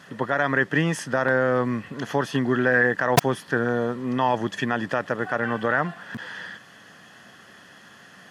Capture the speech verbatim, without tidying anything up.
După care am reprins, dar forcing-urile care au fost nu au avut finalitatea pe care ne-o doream.